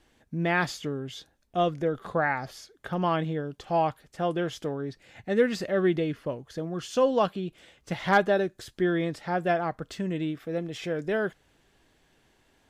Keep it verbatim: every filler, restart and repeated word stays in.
masters of their crafts come on here, talk, tell their stories, and they're just everyday folks. And we're so lucky to have that experience, have that opportunity for them to share their